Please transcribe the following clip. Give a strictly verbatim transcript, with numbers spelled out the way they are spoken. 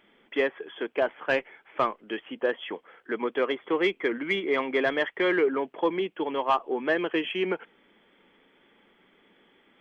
pièce se casserait. Fin de citation. Le moteur historique, lui et Angela Merkel l'ont promis, tournera au même régime.